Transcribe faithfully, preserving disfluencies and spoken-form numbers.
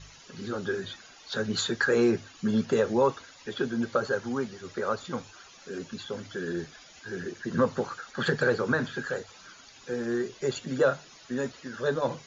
disons, de services secrets, militaires ou autres, bien sûr de ne pas avouer des opérations euh, qui sont euh, euh, évidemment pour, pour cette raison même secrètes. Euh, Est-ce qu'il y a une, vraiment